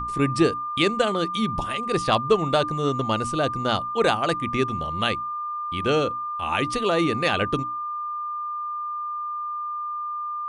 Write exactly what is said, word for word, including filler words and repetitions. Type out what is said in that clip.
Fridge എന്താണ് ഈ ഭയങ്കര ശബ്ദമുണ്ടാക്കുന്നതെന്ന് മനസ്സിലാക്കുന്ന ഒരാളെ കിട്ടിയത് നന്നായി. ഇത് ആഴ്ചകളായി എന്നെ അലട്ടുന്നു.